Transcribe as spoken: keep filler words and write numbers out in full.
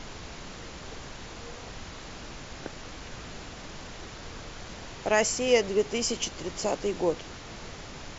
россия две тысячи тридцатый год